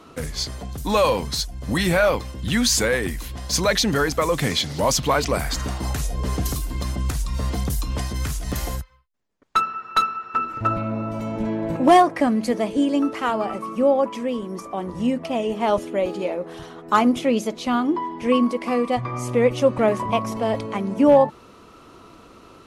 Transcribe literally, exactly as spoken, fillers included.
Lowe's, we help, you save. Selection varies by location while supplies last. Welcome to the healing power of your dreams on U K Health Radio. I'm Teresa Chung, dream decoder, spiritual growth expert, and your